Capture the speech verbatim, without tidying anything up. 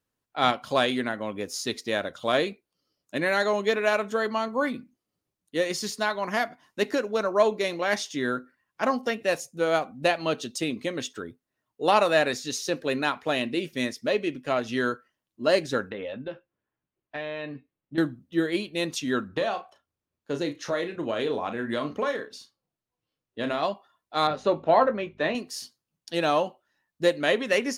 uh, Clay. You're not going to get sixty out of Clay, and you're not going to get it out of Draymond Green. Yeah, it's just not going to happen. They couldn't win a road game last year. I don't think that's the, that much of team chemistry. A lot of that is just simply not playing defense, maybe because your legs are dead and you're you're eating into your depth because they've traded away a lot of young players. You know, uh, so part of me thinks, you know, that maybe they just